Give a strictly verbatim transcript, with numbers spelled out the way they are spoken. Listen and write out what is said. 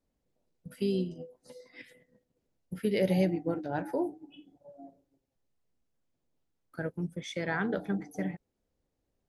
وفي وفي الإرهابي برضه، عارفه؟ كراكون في الشارع، عنده أفلام كتير.